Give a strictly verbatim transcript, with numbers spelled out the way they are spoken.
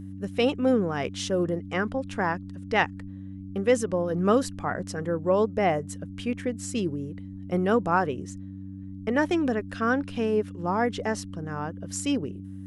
The faint moonlight showed an ample tract of deck, invisible in most parts under rolled beds of putrid seaweed and no bodies, and nothing but a concave, large esplanade of seaweed.